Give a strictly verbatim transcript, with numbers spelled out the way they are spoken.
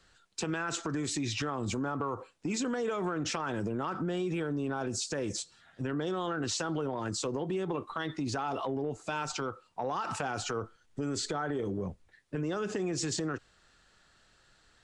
to mass produce these drones. Remember, these are made over in China. They're not made here in the United States. And they're made on an assembly line, so they'll be able to crank these out a little faster, a lot faster than the Skydio will. And the other thing is this inter